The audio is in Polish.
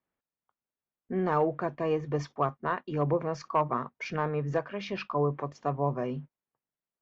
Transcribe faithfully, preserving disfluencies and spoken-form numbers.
Nauka ta jest bezpłatna i obowiązkowa, przynajmniej w zakresie szkoły podstawowej